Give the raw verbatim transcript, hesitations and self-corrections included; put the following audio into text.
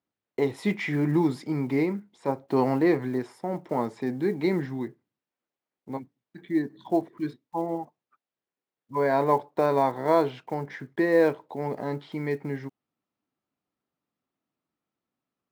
Et si tu loses in-game, ça t'enlève les cent points. C'est deux games joués. Donc ce qui est trop frustrant. Ouais, alors tu as la rage quand tu perds, quand un teammate ne joue